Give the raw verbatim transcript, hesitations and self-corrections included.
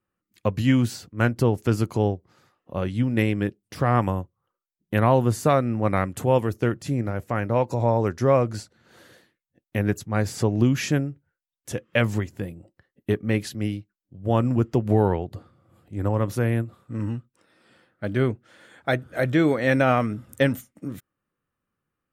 abuse, mental, physical, uh, you name it, trauma. And all of a sudden, when I'm twelve or thirteen, I find alcohol or drugs, and it's my solution to everything. It makes me one with the world. You know what I'm saying? Mm-hmm. I do. I I do. And um and